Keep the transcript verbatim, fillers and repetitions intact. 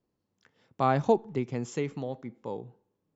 but I hope they can save more people